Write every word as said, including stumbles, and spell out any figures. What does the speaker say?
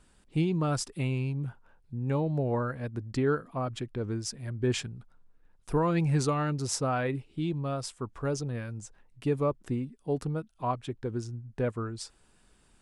He must aim no more at the dear object of his ambition. Throwing his arms aside, he must, for present ends, give up the ultimate object of his endeavors.